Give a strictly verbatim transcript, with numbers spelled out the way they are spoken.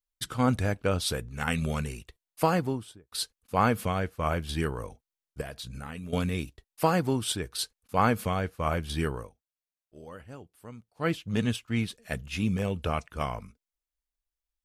contact us at nine one eight, five oh six, five five five zero. That's nine one eight, five oh six, five five five zero. Or help from Christ Ministries at gmail dot com.